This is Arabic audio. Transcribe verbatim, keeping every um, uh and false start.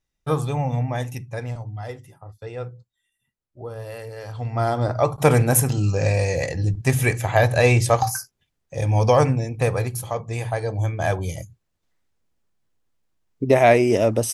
اظلمهم، هم عيلتي التانية، هم عيلتي حرفيا. وهم اكتر الناس اللي, اللي بتفرق في حياة اي شخص. موضوع ان انت يبقى ليك صحاب دي حاجة مهمة قوي يعني. دي حقيقة، بس